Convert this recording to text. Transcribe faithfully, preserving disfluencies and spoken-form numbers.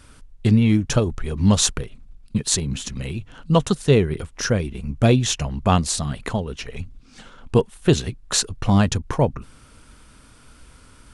In the utopia must be, it seems to me, not a theory of trading based on bad psychology, but physics applied to problems.